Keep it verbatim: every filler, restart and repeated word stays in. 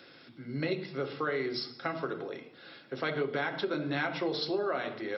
make the phrase comfortably. If I go back to the natural slur idea,